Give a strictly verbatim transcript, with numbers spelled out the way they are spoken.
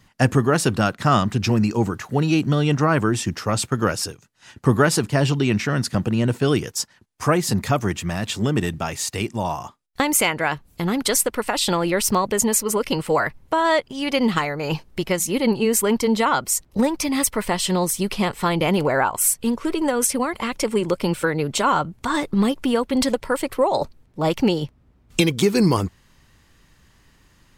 at Progressive dot com to join the over twenty-eight million drivers who trust Progressive. Progressive Casualty Insurance Company and Affiliates. Price and coverage match limited by state law. I'm Sandra, and I'm just the professional your small business was looking for. But you didn't hire me because you didn't use LinkedIn Jobs. LinkedIn has professionals you can't find anywhere else, including those who aren't actively looking for a new job, but might be open to the perfect role, like me. In a given month,